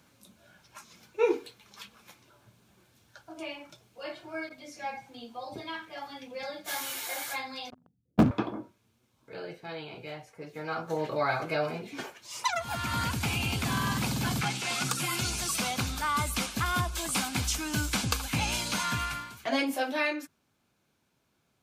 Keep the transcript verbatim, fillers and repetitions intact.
Okay, which word describes me? Bold and outgoing, really funny, or friendly? Really funny, I guess, because you're not bold or outgoing. And then sometimes